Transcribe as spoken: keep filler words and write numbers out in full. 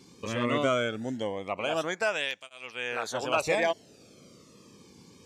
Zona bonita del mundo. La playa más bonita de, para los de la segunda serie.